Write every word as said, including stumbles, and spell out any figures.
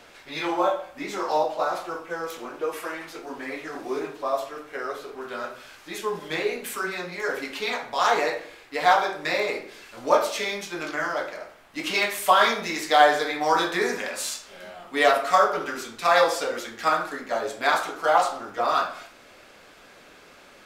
And you know what? These are all plaster of Paris window frames that were made here, wood and plaster of Paris that were done. These were made for him here. If you can't buy it, you have it made. And what's changed in America? You can't find these guys anymore to do this. Yeah. We have carpenters and tile setters and concrete guys. Master craftsmen are gone.